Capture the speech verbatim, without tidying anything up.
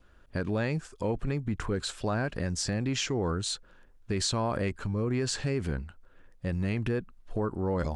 At length, opening betwixt flat and sandy shores, they saw a commodious haven, and named it Port Royal.